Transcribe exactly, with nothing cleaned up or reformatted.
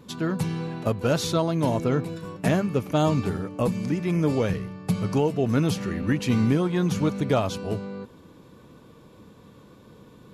a best-selling author, and the founder of Leading the Way, a global ministry reaching millions with the gospel.